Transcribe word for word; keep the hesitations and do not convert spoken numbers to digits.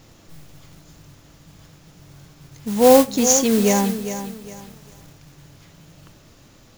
волки семья